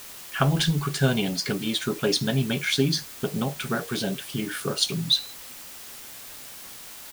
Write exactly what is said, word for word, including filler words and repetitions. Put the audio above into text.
Hamilton quaternions can be used to replace many matrices, but not to represent few frustums.